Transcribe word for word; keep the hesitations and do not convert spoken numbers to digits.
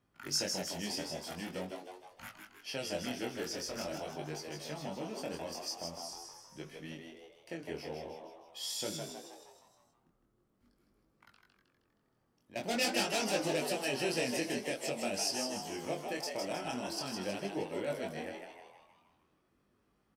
Et ça continue, ça continue. Donc, chers amis, je vais vous laisser ça dans la boîte de description. On va juste aller voir ce qui se passe depuis quelques jours seulement. La première tendance de la direction neigeuse indique une perturbation du vortex polaire annonçant un hiver rigoureux à venir.